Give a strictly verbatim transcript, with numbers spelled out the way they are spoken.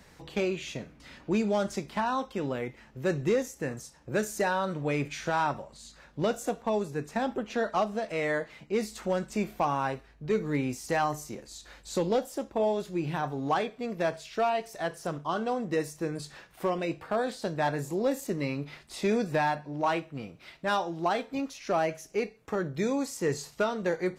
location. We want to calculate the distance the sound wave travels. Let's suppose the temperature of the air is twenty-five degrees Celsius. So let's suppose we have lightning that strikes at some unknown distance from a person that is listening to that lightning. Now, lightning strikes, it produces thunder, it